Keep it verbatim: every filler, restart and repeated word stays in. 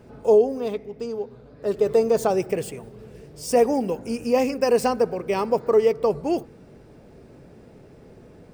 o un ejecutivo el que tenga esa discreción. Segundo, y, y es interesante porque ambos proyectos buscan